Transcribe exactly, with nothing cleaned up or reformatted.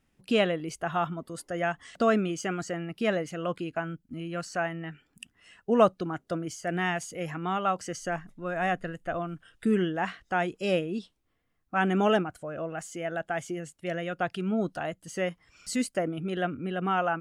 kielellistä hahmotusta ja toimii semmoisen kielellisen logiikan jossain ulottumattomissa nääs. Eihän maalauksessa voi ajatella, että on kyllä tai ei, vaan ne molemmat voi olla siellä tai siis vielä jotakin muuta. Että se systeemi, millä, millä maalaa,